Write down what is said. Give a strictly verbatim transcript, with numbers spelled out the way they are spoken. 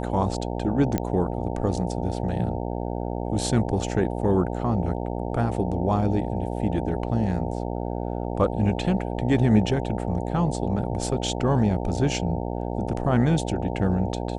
cost to rid the court of the presence of this man, whose simple, straightforward conduct baffled the wily and defeated their plans. But an attempt to get him ejected from the council met with such stormy opposition that the Prime Minister determined to